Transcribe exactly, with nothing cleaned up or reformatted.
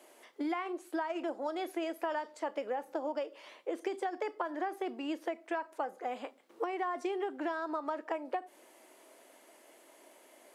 Landslide होने से सड़क क्षतिग्रस्त हो गई। इसके चलते पंद्रह से बीस ट्रक फंस गए हैं। वहीं राजेंद्र ग्राम अमरकंटक